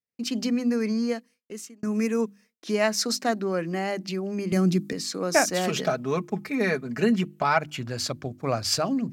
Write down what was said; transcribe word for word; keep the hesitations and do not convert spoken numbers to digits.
a gente diminuiria esse número que é assustador, né? De um milhão de pessoas É cegas. assustador porque grande parte dessa população não